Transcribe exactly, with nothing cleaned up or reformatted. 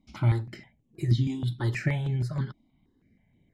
tank is used by trains on